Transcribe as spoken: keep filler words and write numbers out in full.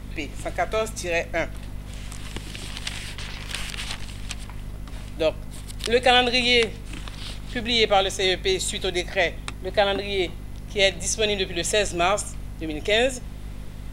P cent quatorze tiret un. Donc, le calendrier publié par le C E P suite au décret, le calendrier qui est disponible depuis le seize mars deux mille quinze,